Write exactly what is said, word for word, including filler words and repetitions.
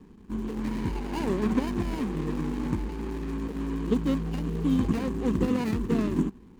Mit dem Anti auf Othello Anders.